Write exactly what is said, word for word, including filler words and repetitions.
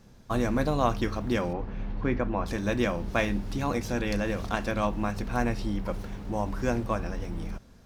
อ๋อเดี๋ยวไม่ต้องรอคิวครับเดี๋ยวคุยกับหมอเสร็จแล้วเดี๋ยวไปที่ห้องเอ็กซเรย์แล้วเดี๋ยวอาจจะรอประมาณสิบห้านาทีแบบวอร์มเครื่องก่อนอะไรอย่างนี้ครับ